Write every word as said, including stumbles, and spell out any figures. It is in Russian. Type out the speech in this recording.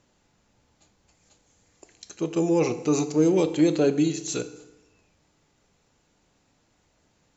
кто-то может да за твоего ответа обидеться